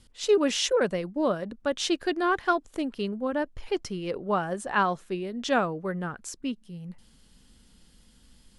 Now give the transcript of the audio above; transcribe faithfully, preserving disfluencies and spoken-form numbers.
She was sure they would, but she could not help thinking what a pity it was Alfie and Joe were not speaking.